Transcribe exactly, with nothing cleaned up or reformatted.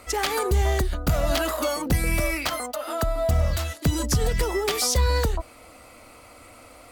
再念我的皇帝，你我只可无上。